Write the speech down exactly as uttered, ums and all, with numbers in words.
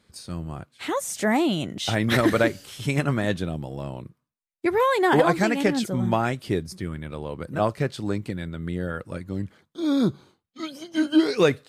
so much. How strange. I know, but I can't imagine I'm alone. You're probably not. Well, I, I kind of catch alone. my kids doing it a little bit. And I'll catch Lincoln in the mirror, like going, like